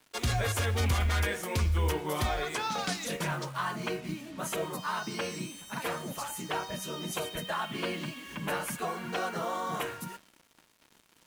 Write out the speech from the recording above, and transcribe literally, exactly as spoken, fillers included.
Essere umana ne son tu guai. Cercano alibi, ma sono abili a camuffarsi da persone insospettabili. Nascondono